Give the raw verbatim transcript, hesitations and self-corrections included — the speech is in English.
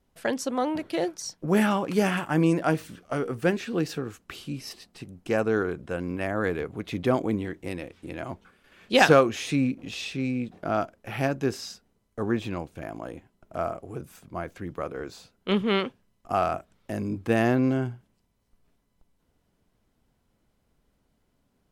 difference among the kids? Well, yeah. I mean, I've I eventually sort of pieced together the narrative, which you don't when you're in it, you know? Yeah. So she she uh, had this original family uh, with my three brothers. Mm-hmm. Uh, and then